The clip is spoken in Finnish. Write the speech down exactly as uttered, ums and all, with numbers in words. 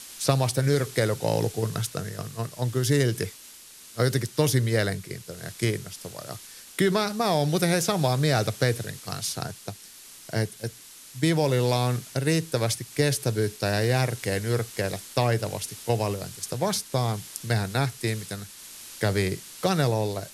samasta nyrkkeilykoulukunnasta, niin on, on, on kyllä silti on jotenkin tosi mielenkiintoinen ja kiinnostava. Ja kyllä mä, mä oon muuten hei samaa mieltä Petrin kanssa, että et, et Bivolilla on riittävästi kestävyyttä ja järkeä nyrkkeillä taitavasti kovalyöntistä vastaan. Mehän nähtiin, miten kävi Canelolle